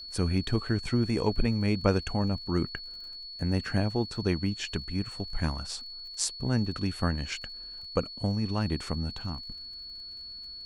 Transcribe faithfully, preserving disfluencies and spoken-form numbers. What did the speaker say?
So he took her through the opening made by the torn-up root, and they travelled till they reached a beautiful palace, splendidly furnished, but only lighted from the top.